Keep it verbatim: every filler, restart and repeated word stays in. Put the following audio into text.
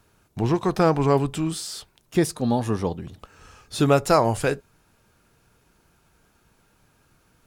Bonjour Quentin, bonjour à vous tous. Qu'est-ce qu'on mange aujourd'hui ? Ce matin, en fait,